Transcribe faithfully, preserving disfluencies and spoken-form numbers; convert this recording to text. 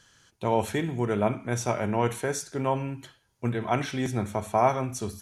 Daraufhin wurde Landmesser erneut festgenommen und im anschließenden Verfahren zu